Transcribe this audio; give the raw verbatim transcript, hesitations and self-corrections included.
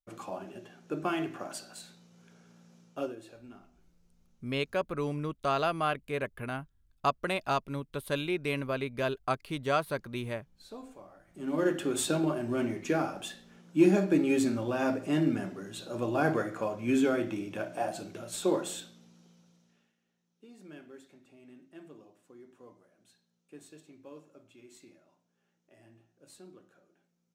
of calling it the bind process. Others have not. Makeup room ਨੂੰ ਤਾਲਾ ਮਾਰ ਕੇ ਰੱਖਣਾ ਆਪਣੇ ਆਪ ਨੂੰ ਤਸੱਲੀ ਦੇਣ ਵਾਲੀ ਗੱਲ ਆਖੀ ਜਾ ਸਕਦੀ ਹੈ. So far, in order to assemble and run your jobs, you have been using the lab end members of a library called user I D dot A S M dot source. These members contain an envelope for your programs consisting both of J C L and assembler code.